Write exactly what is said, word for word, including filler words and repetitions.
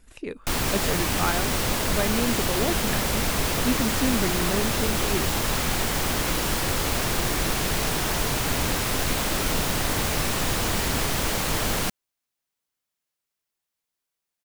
Phew, asserted Miles. By means of a life magnet, you can soon bring the gnome king to you.